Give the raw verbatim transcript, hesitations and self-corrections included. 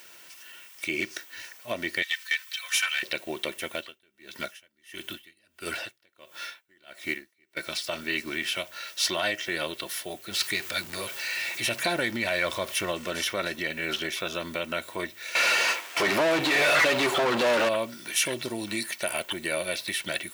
kép, amik egyébként a selejtek voltak, csak hát a többi az megsemmisült, úgyhogy ebből lettek a világhírű képek, aztán végül is a slightly out of focus képekből. És hát Károly Mihállyal kapcsolatban is van egy ilyen érzés az embernek, hogy hogy vagy az egyik oldalra sodródik, tehát ugye ezt ismerjük